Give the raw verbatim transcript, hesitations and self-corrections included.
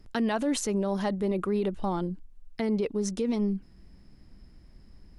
Another signal had been agreed upon, and it was given.